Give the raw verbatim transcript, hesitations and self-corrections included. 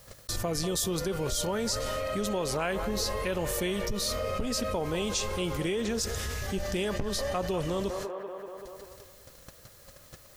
faziam suas devoções e os mosaicos eram feitos principalmente em igrejas e templos, adornando